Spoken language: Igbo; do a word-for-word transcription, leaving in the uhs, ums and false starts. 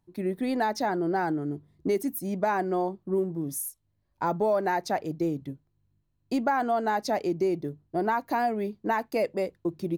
okirikiri na-acha anụnụ anụnụ n'etiti ibe anọ rhombus abụọ na-acha edo edo. Ibe anọ na-acha edo edo nọ n'aka nri n'aka ekpe okirikiri.